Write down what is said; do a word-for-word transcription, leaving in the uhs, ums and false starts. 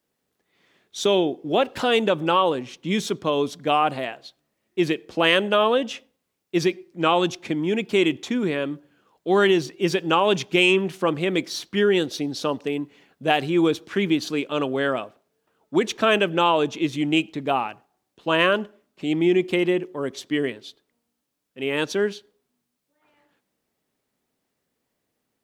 So what kind of knowledge do you suppose God has? Is it planned knowledge? Is it knowledge communicated to him? Or it is, is it knowledge gained from him experiencing something that he was previously unaware of? Which kind of knowledge is unique to God? Planned, communicated, or experienced? Any answers?